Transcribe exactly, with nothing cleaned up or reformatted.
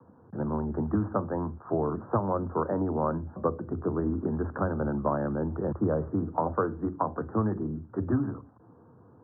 And then when you can do something for someone, for anyone, but particularly in this kind of an environment, and T I C offers the opportunity to do so.